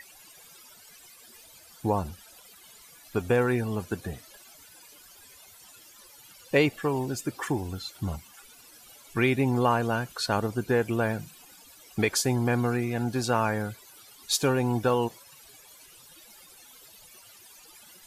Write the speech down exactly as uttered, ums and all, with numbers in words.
one. The Burial of the Dead. April is the cruelest month, breeding lilacs out of the dead land, mixing memory and desire, stirring dull